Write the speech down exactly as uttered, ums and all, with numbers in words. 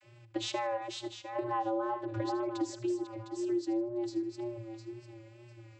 The sheriff should share that allow the prisoner to speak and to resume.